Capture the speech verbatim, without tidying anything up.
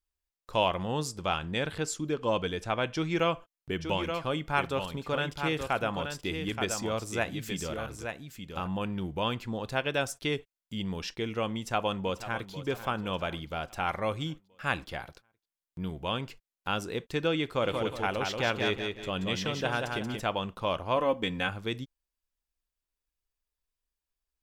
کارمزد و نرخ سود قابل توجهی را به بانک‌هایی پرداخت می‌کنند که خدمات دهی بسیار ضعیفی دارند. اما نوبانک معتقد است که این مشکل را می‌توان با ترکیب فناوری و طراحی حل کرد. نوبانک از ابتدای کار خود تلاش کرده تا نشان دهد که می‌توان کارها را به نحو